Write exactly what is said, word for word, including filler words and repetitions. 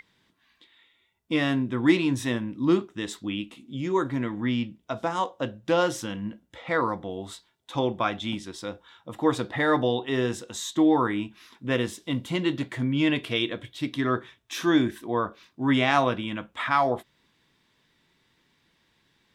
In the readings in Luke this week, you are going to read about a dozen parables told by Jesus. Uh, of course, a parable is a story that is intended to communicate a particular truth or reality in a powerful